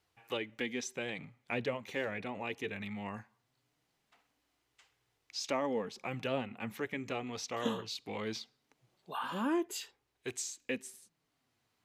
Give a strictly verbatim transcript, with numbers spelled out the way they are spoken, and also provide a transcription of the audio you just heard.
like biggest thing. I don't care. I don't like it anymore. Star Wars. I'm done. I'm freaking done with Star Wars, boys. What? It's it's